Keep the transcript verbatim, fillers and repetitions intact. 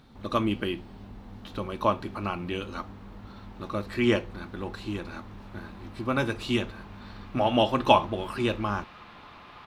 แล้วก็มีไปสมัยก่อนติดพนันเยอะครับแล้วก็เครียดนะเป็นโรคเครียดครับคิดว่าน่าจะเครียดหมอหมอคนก่อนบอกว่าเครียดมาก